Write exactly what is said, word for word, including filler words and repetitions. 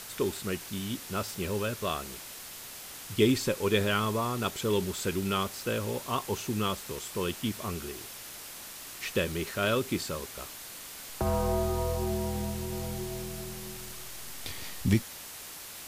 s tou smetí na sněhové pláni. Děj se odehrává na přelomu sedmnáctého a osmnáctého století v Anglii. Čte Michael Kyselka. Vy